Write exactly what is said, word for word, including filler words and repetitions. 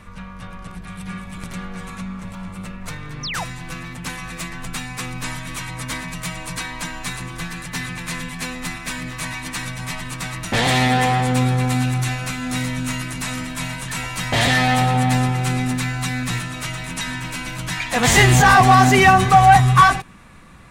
Ever since I was a young boy, I